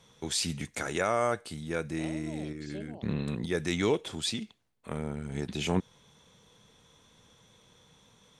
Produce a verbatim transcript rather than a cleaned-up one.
aussi du kayak, il y a Ah, des, excellent. hum, il y a des yachts aussi. Euh, il y a des gens